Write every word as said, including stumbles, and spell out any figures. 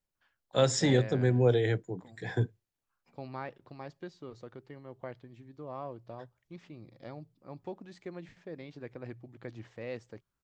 Assim, eu também é, morei em com, República. com mais, com mais pessoas, só que eu tenho meu quarto individual e tal. Enfim, é um, é um pouco do esquema diferente daquela república de festa